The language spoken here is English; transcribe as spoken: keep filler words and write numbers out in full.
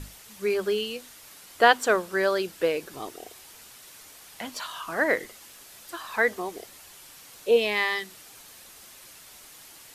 Really? That's a really big moment. It's hard. It's a hard moment. And